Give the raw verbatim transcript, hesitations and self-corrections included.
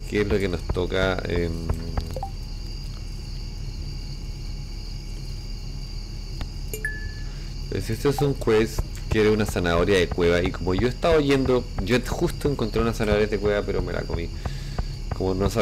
¿Qué es lo que nos toca en... Pues este es un quest que era una zanahoria de cueva, y como yo estaba yendo, yo justo encontré una zanahoria de cueva, pero me la comí. Como no sabía